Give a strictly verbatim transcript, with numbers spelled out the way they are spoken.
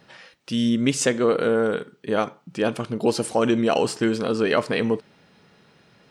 die mich sehr, äh, ja, die einfach eine große Freude in mir auslösen, also eher auf einer Emotion.